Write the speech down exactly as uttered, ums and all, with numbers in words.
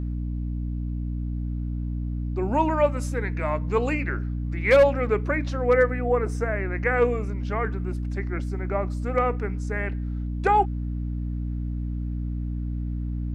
The ruler of the synagogue, the leader, the elder, the preacher, whatever you want to say, the guy who was in charge of this particular synagogue stood up and said, "Don't